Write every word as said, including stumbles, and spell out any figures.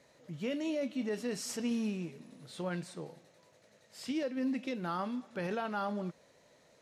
ये नहीं है कि जैसे श्री सो एंड सो, सी अरविंद के नाम, पहला नाम उन